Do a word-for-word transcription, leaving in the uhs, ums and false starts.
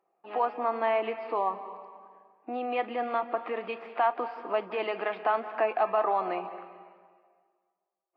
Познанное лицо. Немедленно подтвердить статус в отделе гражданской обороны.